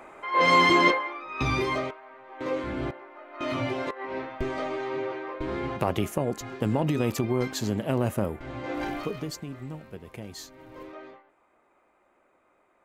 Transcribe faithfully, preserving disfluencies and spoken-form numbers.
By default, the modulator works as an L F O, but this need not be the case.